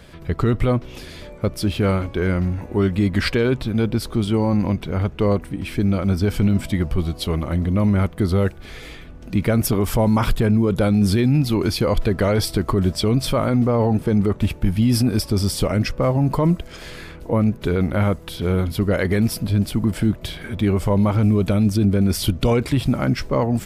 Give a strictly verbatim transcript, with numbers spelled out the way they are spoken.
Herr Köbler hat sich ja dem O L G gestellt in der Diskussion und er hat dort, wie ich finde, eine sehr vernünftige Position eingenommen. Er hat gesagt, die ganze Reform macht ja nur dann Sinn, so ist ja auch der Geist der Koalitionsvereinbarung, wenn wirklich bewiesen ist, dass es zu Einsparungen kommt. Und äh, er hat äh, sogar ergänzend hinzugefügt, die Reform mache nur dann Sinn, wenn es zu deutlichen Einsparungen